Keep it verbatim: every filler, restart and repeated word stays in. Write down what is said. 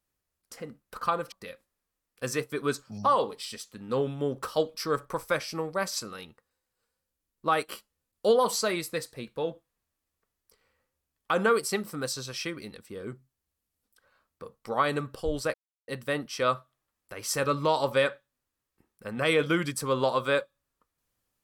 ten, kind of it. As if it was, mm. oh, it's just the normal culture of professional wrestling. Like, all I'll say is this, people. I know it's infamous as a shoot interview, but Brian and Paul's adventure, they said a lot of it, and they alluded to a lot of it.